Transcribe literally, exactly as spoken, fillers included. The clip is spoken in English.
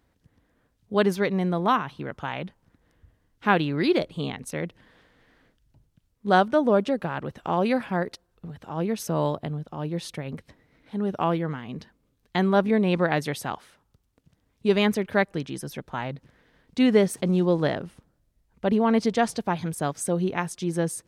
"What is written in the law?" he replied. "How do you read it?" he answered. "Love the Lord your God with all your heart, with all your soul, and with all your strength, and with all your mind, and love your neighbor as yourself." "You have answered correctly," Jesus replied. "Do this and you will live." But he wanted to justify himself, so he asked Jesus,